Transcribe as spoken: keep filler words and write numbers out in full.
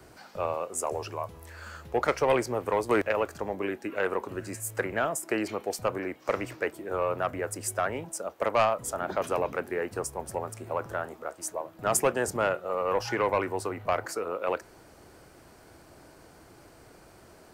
založila. Pokračovali sme v rozvoji elektromobility aj v roku dvetisíctrinásť, keď sme postavili prvých päť nabíjacích staníc a prvá sa nachádzala pred riaditeľstvom Slovenských elektrární v Bratislave. Následne sme rozširovali vozový park elektrární